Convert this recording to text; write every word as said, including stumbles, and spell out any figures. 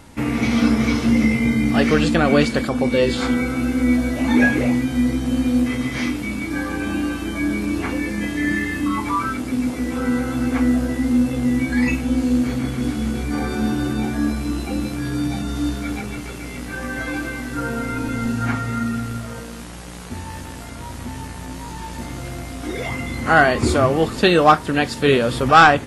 Like, we're just gonna waste a couple days. Alright, so we'll continue to walk through next video, so bye!